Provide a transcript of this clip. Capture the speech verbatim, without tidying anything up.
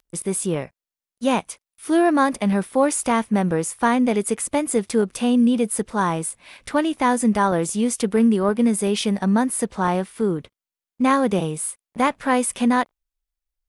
this year. Yet, Fleurimont and her four staff members find that it's expensive to obtain needed supplies. twenty thousand dollars used to bring the organization a month's supply of food. Nowadays, that price cannot